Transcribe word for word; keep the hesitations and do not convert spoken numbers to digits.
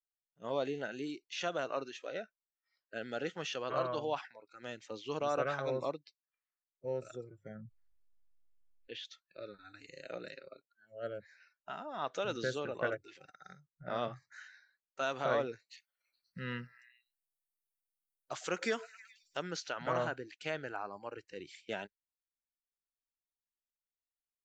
هو ليه ن ليه شبه الأرض شوية، المريخ مش شبه الأرض وهو آه. أحمر كمان، فالزهرة أقرب بصراحة حاجة هو للأرض. هو ف الزهرة فعلًا. قشطة، يا ولد عليَّ يا ولا يا ولا. يا ولد. آه، عطارد ممتاز في الزهرة الأرض الفلك. ف آه. آه. طيب طيب. هاقول لك. إمم. أفريقيا تم استعمارها آه. بالكامل على مَر التاريخ، يعني